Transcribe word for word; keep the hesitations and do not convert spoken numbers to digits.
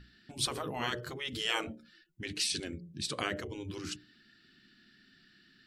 Bu sefer o ayakkabıyı giyen bir kişinin işte ayakkabının duruş